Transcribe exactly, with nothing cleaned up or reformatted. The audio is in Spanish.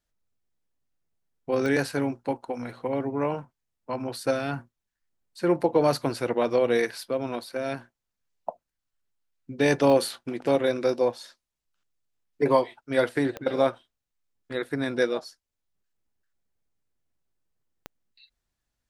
Podría ser un poco mejor, bro. Vamos a ser un poco más conservadores. Vámonos a D dos, mi torre en D dos. Digo, mi alfil, perdón. Mi alfil en D dos.